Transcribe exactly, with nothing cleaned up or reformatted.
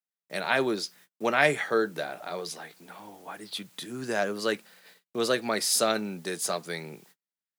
And I was, when I heard that, I was like, no, why did you do that? It was like, it was like my son did something